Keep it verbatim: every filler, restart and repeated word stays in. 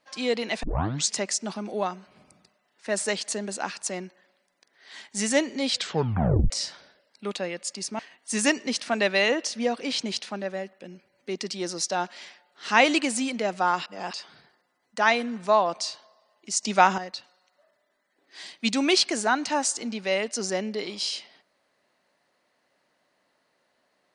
ihr den Ephesus-Text noch im Ohr? Vers sechzehn bis achtzehn. Sie sind nicht von Welt, Luther jetzt diesmal, sie sind nicht von der Welt, wie auch ich nicht von der Welt bin, betet Jesus da. Heilige sie in der Wahrheit. Dein Wort ist die Wahrheit. Wie du mich gesandt hast in die Welt, so sende ich